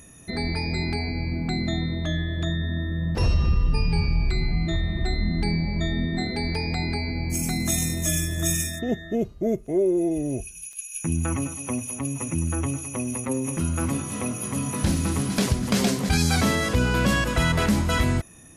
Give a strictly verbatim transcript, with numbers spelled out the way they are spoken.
Ho, ho, ho, ho.